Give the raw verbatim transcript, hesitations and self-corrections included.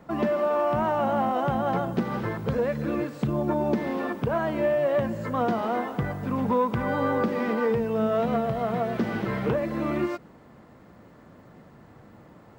Rekli su mu da je Esma drugog ljubila.